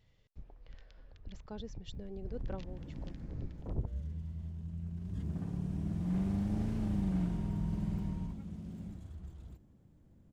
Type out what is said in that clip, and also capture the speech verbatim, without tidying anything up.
Расскажи смешной анекдот про Вовочку.